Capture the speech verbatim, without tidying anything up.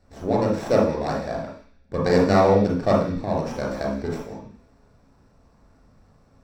It's one of several I have, but they have now all been cut and polished as have this one.